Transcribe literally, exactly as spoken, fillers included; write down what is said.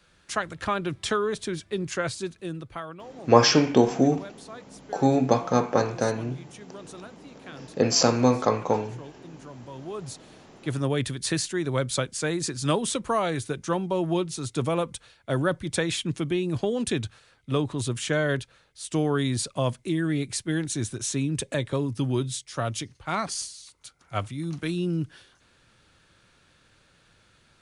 attract the kind of tourist who's interested in the paranormal. Mushroom tofu, ku bakar pandan, and sambal kangkong. Given the weight of its history, the website says it's no surprise that Drumbo Woods has developed a reputation for being haunted. Locals have shared stories of eerie experiences that seem to echo the woods' tragic past. Have you been